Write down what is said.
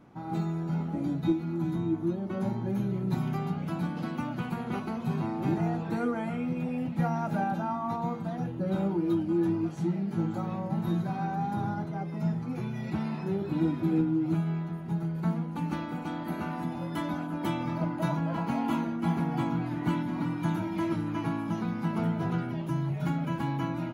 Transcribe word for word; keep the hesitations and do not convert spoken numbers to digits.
And these little things, let the rain drop out on, let the wind see the song, 'cause I got them keys little things.